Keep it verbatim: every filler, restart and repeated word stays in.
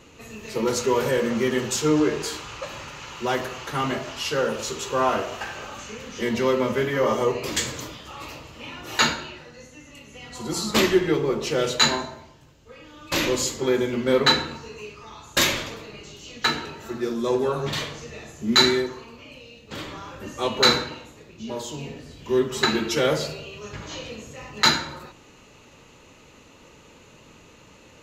So let's go ahead and get into it. Like, comment, share, subscribe. You enjoyed my video, I hope. So this is gonna give you a little chest pump, a little split in the middle for your lower, mid, and upper muscle groups of your chest.